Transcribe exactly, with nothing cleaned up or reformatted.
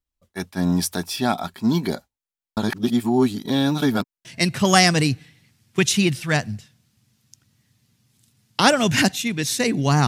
Это не статья, а книга. And calamity, which he had threatened. I don't know about you, but say wow.